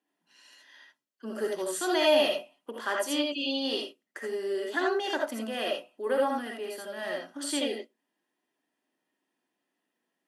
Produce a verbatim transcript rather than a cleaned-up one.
그럼 그 더 순해 그 바질이 그 향미 같은 게 오레가노에 비해서는 확실히